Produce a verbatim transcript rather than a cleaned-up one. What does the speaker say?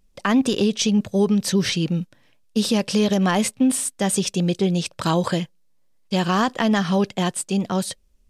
Anti-Aging-Proben zuschieben. Ich erkläre meistens, dass ich die Mittel nicht brauche. Der Rat einer Hautärztin aus